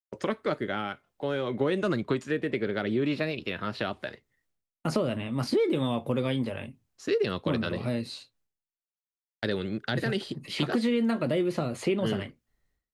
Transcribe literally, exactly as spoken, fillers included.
トラック枠が、このごえんなのにこいつで出てくるから有利じゃねみたいな話はあったね。あ、そうだね。まあ、スウェーデンはこれがいいんじゃない？スウェーデンはこれだね。早いし。あ、でも、あれだね、ひ、ひゃくじゅうえんなんかだいぶさ、性能差ない。うん